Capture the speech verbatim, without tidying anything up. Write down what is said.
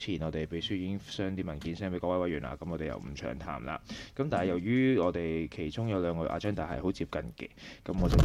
前我哋秘書已經將啲文件 send 俾各位委員啦，咁我哋又唔長談啦。咁但係由於我哋其中有兩個 agenda係好接近嘅，咁我就